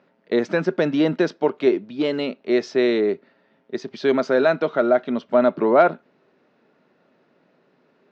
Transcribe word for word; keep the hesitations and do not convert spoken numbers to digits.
Esténse pendientes porque viene ese, ese episodio más adelante. Ojalá que nos puedan aprobar.